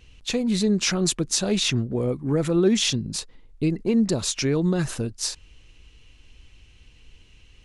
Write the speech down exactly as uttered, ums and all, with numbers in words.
Changes in transportation work revolutions in industrial methods.